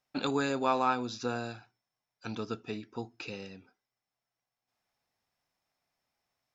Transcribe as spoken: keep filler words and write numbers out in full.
Went away while I was there, and other people came.